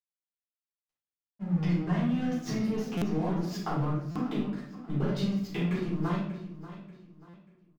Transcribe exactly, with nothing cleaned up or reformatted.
The manual seriously warns about putting budgets into the mind.